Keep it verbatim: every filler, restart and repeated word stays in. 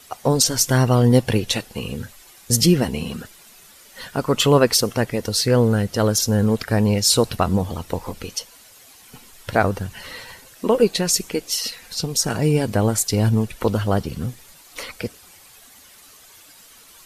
a on sa stával nepríčetným, zdiveným. Ako človek som takéto silné telesné nutkanie sotva mohla pochopiť. Pravda, boli časy, keď som sa aj ja dala stiahnuť pod hladinu. Keď